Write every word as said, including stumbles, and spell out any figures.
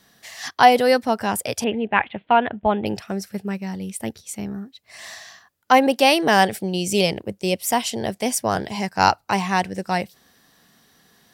I adore your podcast. It takes me back to fun bonding times with my girlies. Thank you so much. I'm a gay man from New Zealand with the obsession of this one hookup I had with a guy